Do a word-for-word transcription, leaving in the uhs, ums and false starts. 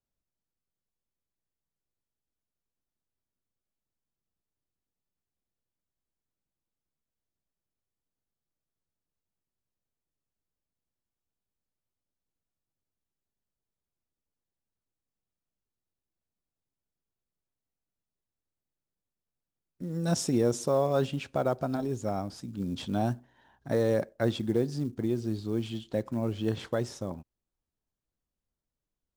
Hum, Assim, é só a gente parar para analisar o seguinte, né? É, as grandes empresas hoje de tecnologias quais são?